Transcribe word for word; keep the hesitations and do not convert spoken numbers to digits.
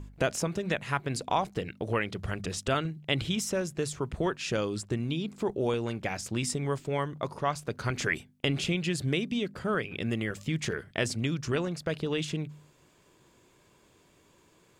That's something that happens often, according to Prentice Dunn, and he says this report shows the need for oil and gas leasing reform across the country, and changes may be occurring in the near future as new drilling speculation